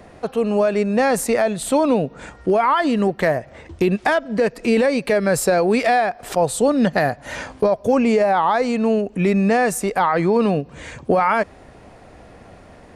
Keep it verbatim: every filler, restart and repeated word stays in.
وللناس ألسن وعينك إن أبدت إليك مساوئا فصنها وقل يا عين للناس أعين وعين